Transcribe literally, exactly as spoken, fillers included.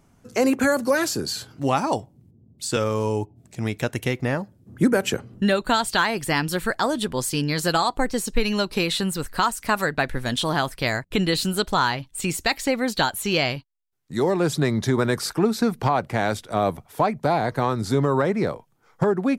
Any pair of glasses. Wow. So, can we cut the cake now? You betcha. No-cost eye exams are for eligible seniors at all participating locations with costs covered by provincial health care. Conditions apply. See specsavers dot c a. You're listening to an exclusive podcast of Fight Back on Zoomer Radio. Heard weekly.